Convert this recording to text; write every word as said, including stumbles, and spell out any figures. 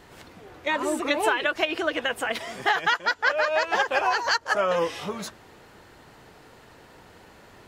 Yeah, this oh, is a good great. side. Okay, you can look at that side. So, who's